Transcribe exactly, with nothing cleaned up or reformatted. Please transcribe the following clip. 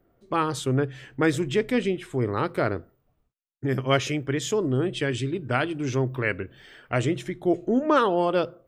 passo, né? Mas o dia que a gente foi lá, cara, eu achei impressionante a agilidade do João Kleber. A gente ficou uma hora